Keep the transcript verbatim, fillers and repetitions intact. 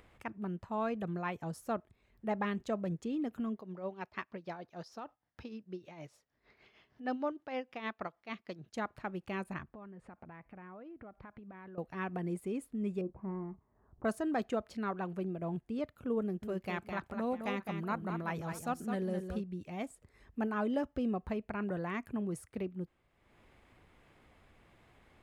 កាត់បន្ថយតម្លៃឱសថដែលបានចុះបញ្ជីនៅក្នុងគម្រោងអត្ថប្រយោជន៍ឱសថ P B S នៅមុនពេលការប្រកាសកញ្ចប់ថវិកាសហព័ន្ធនៅសប្តាហ៍ក្រោយរដ្ឋាភិបាលលោក Albanese និយាយថាប្រសិនបើជាប់ឆ្នោតឡើងវិញម្ដងទៀតខ្លួននឹងធ្វើការផ្លាស់ប្ដូរការកំណត់តម្លៃឱសថនៅលើ P B S មិនឲ្យលើសពីម្ភៃប្រាំដុល្លារក្នុងមួយ script នោះ